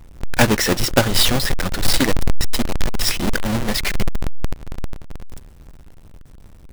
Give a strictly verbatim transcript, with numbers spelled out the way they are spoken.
Avec sa disparition s'éteint aussi la dynastie des Priestley en ligne masculine.